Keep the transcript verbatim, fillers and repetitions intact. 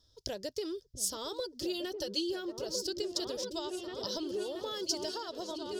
प्रगतिं सामग्र्येण तदीयां प्रस्तुतिं च दृष्ट्वा अहं रोमाञ्चितः अभवम्।